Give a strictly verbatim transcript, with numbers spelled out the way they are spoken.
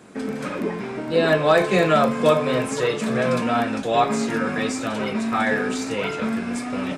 Yeah, and well, I can uh, plug man stage from M M nine. The blocks here are based on the entire stage up to this point.